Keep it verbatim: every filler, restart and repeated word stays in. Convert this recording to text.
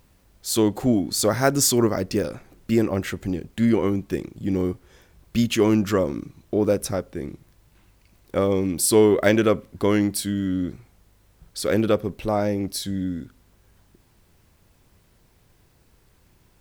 So cool. So I had this sort of idea, be an entrepreneur, do your own thing, you know, beat your own drum, all that type thing. Um, so I ended up going to, so I ended up applying to